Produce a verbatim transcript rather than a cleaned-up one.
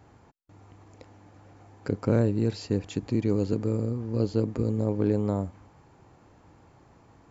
какая версия в четыре возобновлена